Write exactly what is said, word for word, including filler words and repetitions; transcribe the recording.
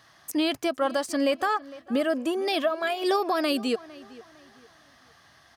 नृत्य प्रदर्शनले त मेरो दिन नै रमाइलो बनाइदियो।